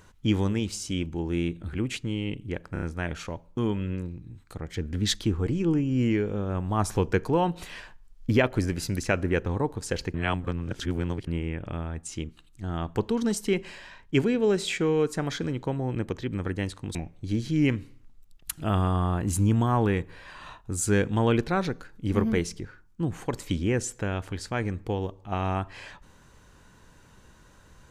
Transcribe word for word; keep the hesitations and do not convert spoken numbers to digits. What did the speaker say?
І вони всі були глючні, як не знаю що. Коротше, двіжки горіли, масло текло. Якось до вісімдесят дев'ятого року все ж таки Lamborghini вжили новітні ці а, потужності. І виявилось, що ця машина нікому не потрібна в радянському Союзі. Її а, знімали з малолітражок європейських. Mm-hmm. Ну, Ford Fiesta, Volkswagen Polo. А